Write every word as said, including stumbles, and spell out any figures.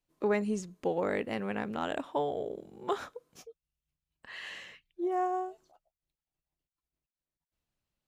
when he's bored and when I'm not at home. Yeah.